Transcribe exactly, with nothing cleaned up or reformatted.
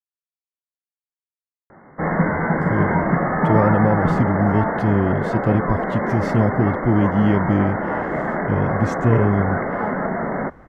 To já nemám asi důvod se tady pachtit s nějakou odpovědí, aby, abyste